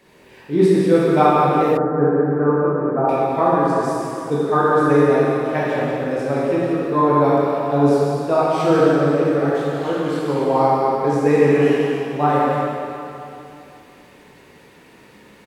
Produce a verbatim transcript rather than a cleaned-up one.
I used to joke about my kids because you know something about the Carters is the Carters, they like ketchup. And as my kids were growing up, I was not sure that my kids were actually Carters for a while because they didn't like